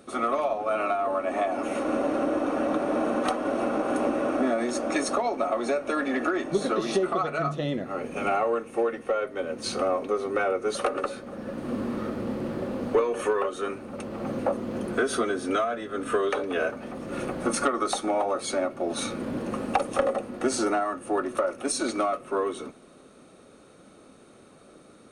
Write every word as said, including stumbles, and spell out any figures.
Wasn't at all in an hour and a half. Yeah, he's, he's cold now. He's at thirty degrees. Look so at the he's shape caught of the up. Container. All right, an hour and forty-five minutes. Well, it doesn't matter. This one is well frozen. This one is not even frozen yet. Let's go to the smaller samples. This is an hour and forty-five. This is not frozen.